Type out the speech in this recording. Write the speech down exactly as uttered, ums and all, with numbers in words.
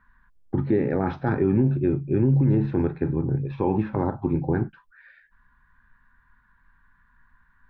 Porque lá está, eu, nunca, eu, eu não conheço a Mercadona, eu só ouvi falar por enquanto.